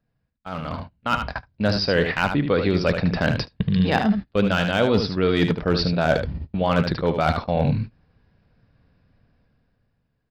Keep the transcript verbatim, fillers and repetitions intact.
I don't know, not necessarily happy, but he was like content. Yeah. But Nai Nai was really the person that wanted to go back home.